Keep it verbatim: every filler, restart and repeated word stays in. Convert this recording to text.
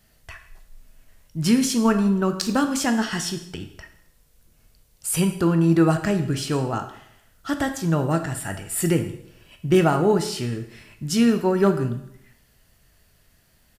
た。十四五人の騎馬武者が走っていた。先頭にいる若い武将は二十歳の若さですでに出羽奥州十五余郡